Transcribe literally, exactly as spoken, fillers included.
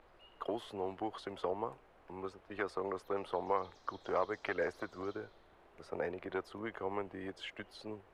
großen Umbruchs im Sommer. Man muss natürlich auch sagen, dass da im Sommer gute Arbeit geleistet wurde. Da sind einige dazugekommen, die jetzt stützen,